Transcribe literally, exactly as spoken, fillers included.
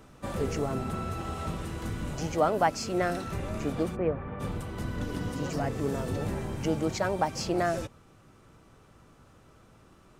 Ejua mi. Jijua ngba china jodo feo. Jijua dona mo. Jodo chang ba china.